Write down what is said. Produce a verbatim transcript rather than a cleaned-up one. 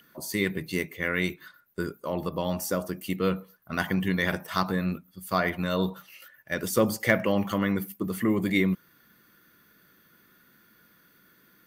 save by Jake Carey, the, all the ball on Celtic keeper, and Akintunde had to tap in for five nil. Uh, the subs kept on coming with the flow of the game.